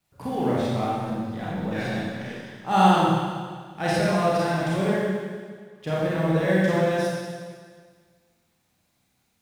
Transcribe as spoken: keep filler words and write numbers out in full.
Cool restaurant, then yeah, we'll let you in. Um, I spend a lot of time on Twitter. Jump in over there, join us.